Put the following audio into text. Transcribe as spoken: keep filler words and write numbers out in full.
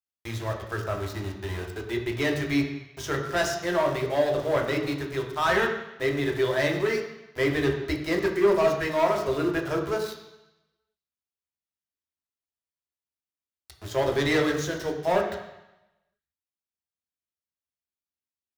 These aren't the first time we see these videos. That they begin to be sort of press in on me all the more. It made me to feel tired, made me to feel angry, made me to begin to feel, if I was being honest, a little bit hopeless. We saw the video in Central Park.